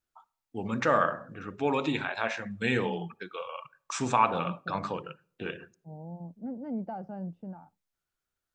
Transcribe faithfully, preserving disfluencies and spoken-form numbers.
我们这儿就是波罗的海，它是没有这个出发的港口的。对，哦，那那你打算去哪儿？